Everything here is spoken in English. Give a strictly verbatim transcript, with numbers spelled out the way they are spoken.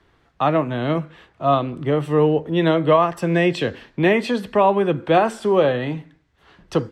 I don't know. Um, go for a, you know, go out to nature. Nature's probably the best way to